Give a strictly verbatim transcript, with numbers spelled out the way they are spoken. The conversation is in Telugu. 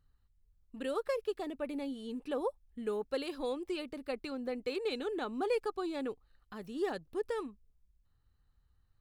బ్రోకర్కి కనపడిన ఈ ఇంట్లో లోపలే హోమ్ థియేటర్ కట్టి ఉందంటే నేను నమ్మలేకపోయాను. అది అద్భుతం!